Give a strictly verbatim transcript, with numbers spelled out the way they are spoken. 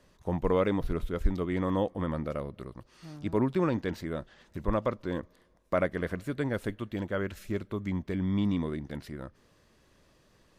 comprobaremos si lo estoy haciendo bien o no, o me mandará otro, ¿no? Uh-huh. Y por último, la intensidad. Es decir, por una parte, para que el ejercicio tenga efecto, tiene que haber cierto dintel mínimo de intensidad.